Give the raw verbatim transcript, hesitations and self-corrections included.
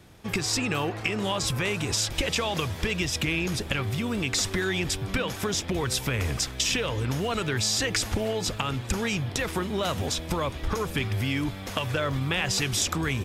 Casino in Las Vegas. Catch all the biggest games at a viewing experience built for sports fans. Chill in one of their six pools on three different levels for a perfect view of their massive screen.